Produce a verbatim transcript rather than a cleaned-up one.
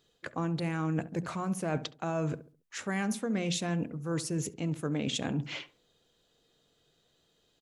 on down the concept of transformation versus information.